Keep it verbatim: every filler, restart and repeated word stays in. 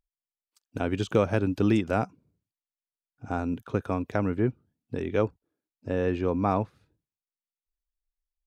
Now if you just go ahead and delete that and click on camera view, there you go. There's your mouth